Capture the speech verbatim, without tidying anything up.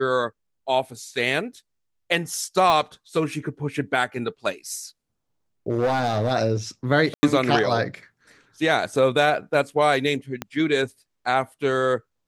her off a stand and stopped so she could push it back into place. Wow, that is very unreal. So yeah, so that that's why I named her Judith after